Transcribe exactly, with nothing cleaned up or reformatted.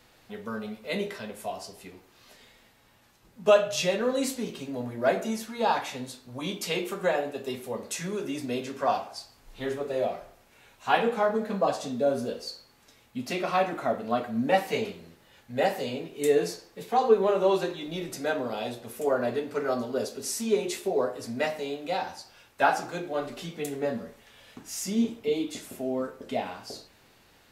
you're burning any kind of fossil fuel. But generally speaking, when we write these reactions, we take for granted that they form two of these major products. Here's what they are. Hydrocarbon combustion does this. You take a hydrocarbon like methane. Methane is, it's probably one of those that you needed to memorize before, and I didn't put it on the list, but C H four is methane gas. That's a good one to keep in your memory. C H four gas